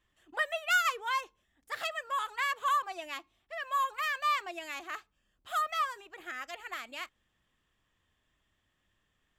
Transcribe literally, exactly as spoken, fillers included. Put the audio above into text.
มันไม่ได้เว้ยจะให้มันมองหน้าพ่อมันยังไงให้มันมองหน้าแม่มันยังไงคะพ่อแม่มันมีปัญหากันขนาดเนี้ย